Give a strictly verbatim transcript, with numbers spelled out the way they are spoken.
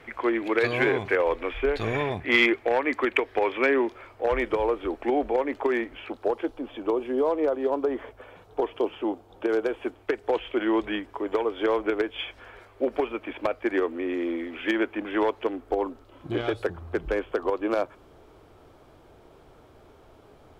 i koji uređuje to, te odnose to. I oni koji to poznaju, oni dolaze u klub, oni koji su početnici dođu i oni, ali onda ih, pošto su devedeset pet posto ljudi koji dolaze ovde već upoznati s materijom i žive tim životom po desetak, petnaestak godina,